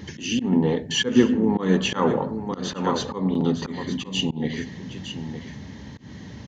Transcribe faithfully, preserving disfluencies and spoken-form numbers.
Zimny przebiegł moje ciało, to samo wspomnienie tych dziecinnych